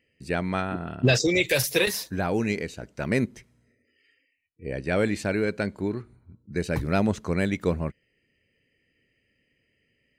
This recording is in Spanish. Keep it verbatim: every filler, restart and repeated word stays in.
llama... Las únicas tres. La uni, exactamente. Eh, allá Belisario Betancur, desayunamos con él y con Jorge.